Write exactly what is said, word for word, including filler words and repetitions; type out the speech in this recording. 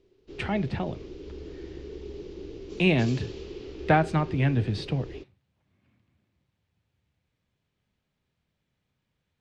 trying to tell him. And that's not the end of his story.